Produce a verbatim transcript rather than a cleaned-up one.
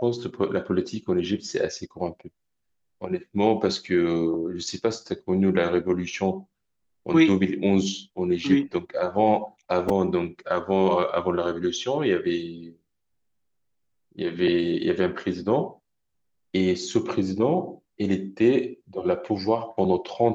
pense que la politique en Égypte, c'est assez corrompu. Honnêtement, parce que euh, je ne sais pas si tu as connu la révolution en Oui, deux mille onze en oui, Égypte. Donc avant, avant, donc avant, euh, avant la révolution, il y avait, il y avait, il y avait un président et ce président, il était dans le pouvoir pendant trente